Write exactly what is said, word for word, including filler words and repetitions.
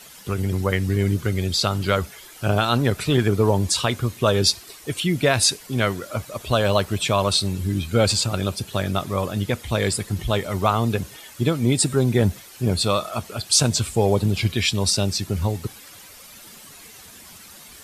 bringing in Wayne Rooney, bringing in Sandro, uh, and you know clearly they were the wrong type of players. If you get you know a, a player like Richarlison who's versatile enough to play in that role, and you get players that can play around him, you don't need to bring in you know so a, a centre forward in the traditional sense who can hold the